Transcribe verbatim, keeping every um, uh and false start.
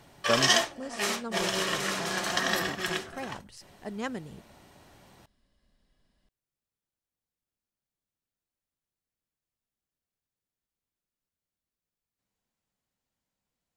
List number crabs, anemone.